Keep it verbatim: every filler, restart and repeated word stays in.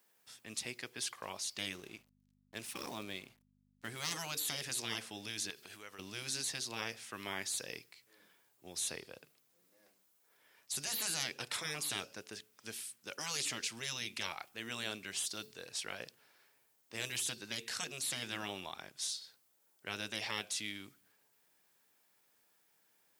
and take up his cross daily and follow me. For whoever would save his life will lose it, but whoever loses his life for my sake will save it. So this is a, a concept that the, the the early church really got. They really understood this, right? They understood that they couldn't save their own lives. Rather, they had to